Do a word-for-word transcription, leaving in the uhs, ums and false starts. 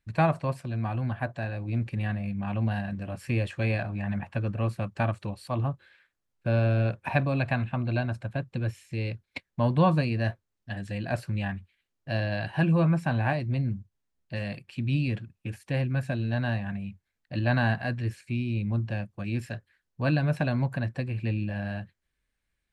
بتعرف توصل المعلومة حتى لو يمكن يعني معلومة دراسية شوية أو يعني محتاجة دراسة بتعرف توصلها. فأحب أقول لك أنا الحمد لله أنا استفدت. بس موضوع زي ده آه، زي الأسهم يعني، آه، هل هو مثلا العائد منه آه، كبير يستاهل مثلا إن أنا يعني اللي أنا أدرس فيه مدة كويسة، ولا مثلا ممكن أتجه